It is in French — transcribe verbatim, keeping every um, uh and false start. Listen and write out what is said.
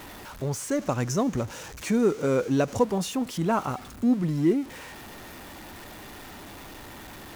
On sait par exemple que euh, la propension qu'il a à oublier